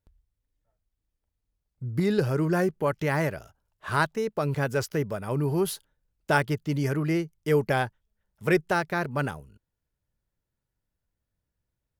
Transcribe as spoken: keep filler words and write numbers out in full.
बिलहरूलाई पट्याएर हातेपङ्खाजस्तै बनाउनुहोस् ताकि तिनीहरूले एउटा वृत्ताकार बनाऊन्।